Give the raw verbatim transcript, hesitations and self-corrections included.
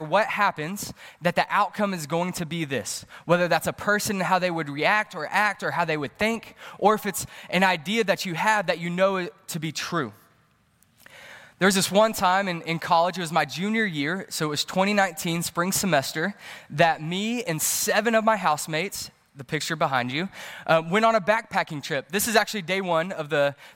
what happens, that the outcome is going to be this. Whether that's a person, how they would react or act or how they would think, or if it's an idea that you have that you know it to be true. There was this one time in, in college, it was my junior year, so it was twenty nineteen, spring semester, that me and seven of my housemates, the picture behind you, uh, went on a backpacking trip. This is actually day one of the,